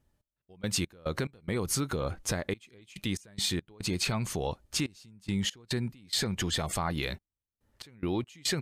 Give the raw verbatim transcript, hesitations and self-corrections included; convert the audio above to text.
我们几个根本没有资格在 H H 第三世多劫枪佛戒心经说真谛圣著上发言。正如巨圣